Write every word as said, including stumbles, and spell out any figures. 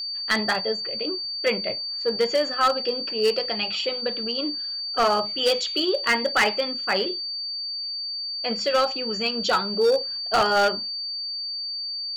and that is getting printed. So this is how we can create a connection between uh, P H P and the Python file instead of using Django. Uh,